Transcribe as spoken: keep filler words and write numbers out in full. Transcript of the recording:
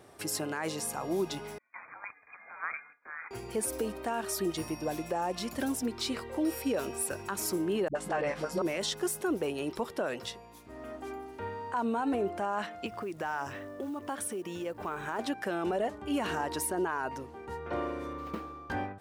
profissionais de saúde, respeitar sua individualidade e transmitir confiança. Assumir as tarefas domésticas também é importante. Amamentar e cuidar, uma parceria com a Rádio Câmara e a Rádio Senado.